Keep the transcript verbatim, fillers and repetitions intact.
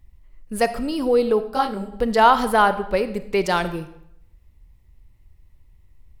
ਜ਼ਖ਼ਮੀ ਹੋਏ ਲੋਕਾਂ ਨੂੰ ਪੰਜਾਹ ਹਜ਼ਾਰ ਰੁਪਏ ਦਿੱਤੇ ਜਾਣਗੇ।